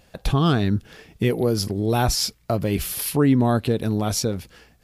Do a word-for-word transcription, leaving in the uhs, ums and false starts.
time, it was less of a free market and less of